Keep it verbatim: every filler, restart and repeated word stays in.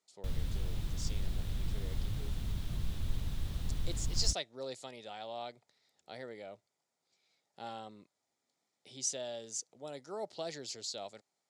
before I get to the scene I'm going to figure I keep it. It's, it's just like really funny dialogue. Oh, here we go. Um, he says, when a girl pleasures herself and